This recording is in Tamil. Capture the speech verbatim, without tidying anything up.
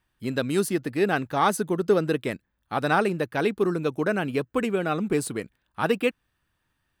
இந்த மியூசியத்துக்கு நான் காசு கொடுத்து வந்திருக்கேன், அதனால இந்த கலைப்பொருளுங்க கூட நான் எப்படி வேணாலும் பேசுவேன். அதைக் கேட்